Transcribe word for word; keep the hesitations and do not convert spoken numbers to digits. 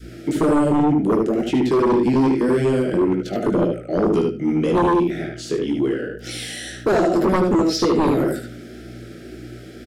from what brought you to the Ely area, and talk about all the many hats that you wear. Well, I grew up in upstate New York.